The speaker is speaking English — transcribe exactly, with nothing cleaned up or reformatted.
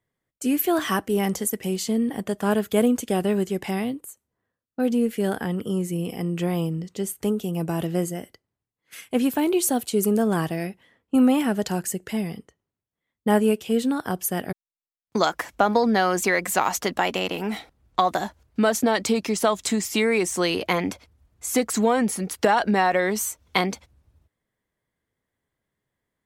Do you feel happy anticipation at the thought of getting together with your parents? Or do you feel uneasy and drained just thinking about a visit? If you find yourself choosing the latter, you may have a toxic parent. Now, the occasional upset or Look, Bumble knows you're exhausted by dating. All the, must not take yourself too seriously, and six one since that matters, and